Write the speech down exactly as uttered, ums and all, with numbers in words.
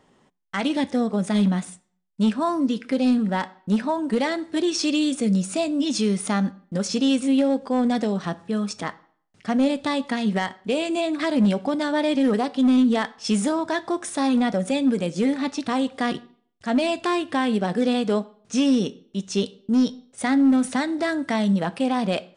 ありがとうございます。日本陸連は日本グランプリシリーズにせんにじゅうさんのシリーズ要項などを発表した。加盟大会は例年春に行われる織田記念や静岡国際など全部でじゅうはちたいかい。加盟大会はグレード ジーいち、に、さんのさんだんかいに分けられ、